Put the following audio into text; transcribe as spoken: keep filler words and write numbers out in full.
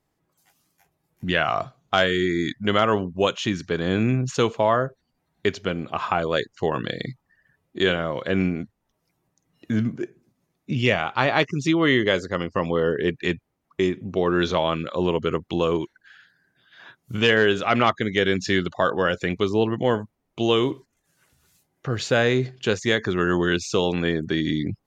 Yeah, I no matter what she's been in so far, it's been a highlight for me. You know, and yeah, I, I can see where you guys are coming from, where it it it borders on a little bit of bloat. There's, I'm not going to get into the part where I think was a little bit more bloat per se just yet, because we're we're still in the the